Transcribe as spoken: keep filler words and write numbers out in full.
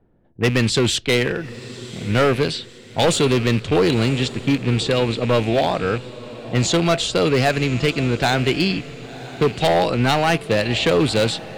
They've been so scared, nervous. Also, they've been toiling just to keep themselves above water, and so much so they haven't even taken the time to eat. So Paul, and I like that, it shows us